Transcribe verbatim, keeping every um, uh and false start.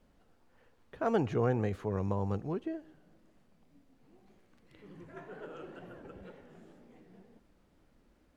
Come and join me for a moment, would you?